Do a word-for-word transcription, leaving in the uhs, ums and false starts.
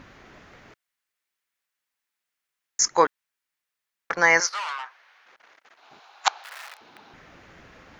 Сколько зона?